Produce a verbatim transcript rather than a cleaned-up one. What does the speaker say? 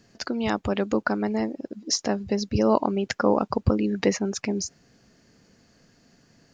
Počátku měla podobu kamenné stavby s bílou omítkou a kopulí v byzantském stylu.